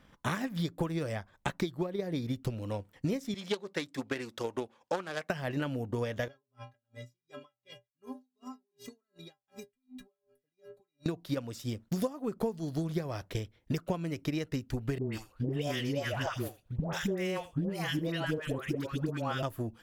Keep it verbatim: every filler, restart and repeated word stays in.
Athiĩ kũrĩoya akĩigua rĩarĩ iritũ mũno. Nĩeciririe gũte itumbĩ rĩu tondũ onaga ta harĩ na mũndũ wendaga meciria make no gũcũrania agĩtuĩka mũciĩ. Thutha wa gwĩka ũthuthuria wake nĩ kwamenyekire atĩ itumbĩ rĩu rĩarĩ rĩa thahabu.